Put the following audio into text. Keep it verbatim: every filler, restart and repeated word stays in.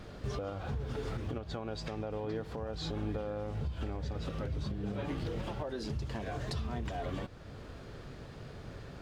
Uh, you know, Tony has done that all year for us, and uh, you know, it's not surprising to see. How hard is it to kind of time that? I mean,